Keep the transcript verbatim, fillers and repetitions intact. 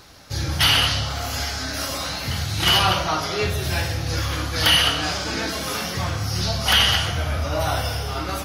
Esse daí